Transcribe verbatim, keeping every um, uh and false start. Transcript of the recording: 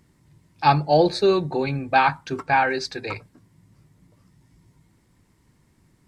I'm also going back to Paris today.